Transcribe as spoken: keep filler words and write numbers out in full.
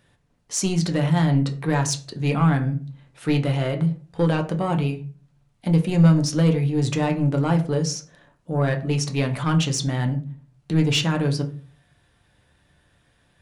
seized the hand, grasped the arm, freed the head, pulled out the body, and a few moments later he was dragging the lifeless, or at least the unconscious man, through the shadows of